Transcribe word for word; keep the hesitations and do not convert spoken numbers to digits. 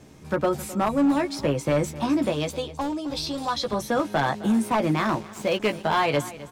For both small and large spaces, Anabay is the only machine washable sofa inside and out. Say goodbye to